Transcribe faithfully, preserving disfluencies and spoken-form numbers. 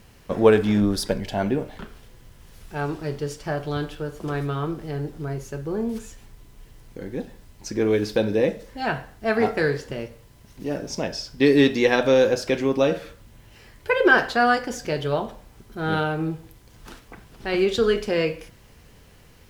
What have you spent your time doing? Um, I just had lunch with my mom and my siblings. Very good. It's a good way to spend a day. Yeah, every uh, Thursday. Yeah, that's nice. Do, do you have a, a scheduled life? Pretty much. I like a schedule. Um, yeah. I usually take